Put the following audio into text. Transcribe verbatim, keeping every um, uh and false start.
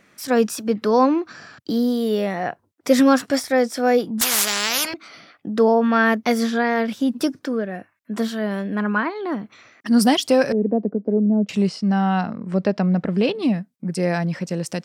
строить себе дом, и ты же можешь построить свой дизайн дома. Это же архитектура. Это же нормально. Ну, знаешь, те ребята, которые у меня учились на вот этом направлении, где они хотели стать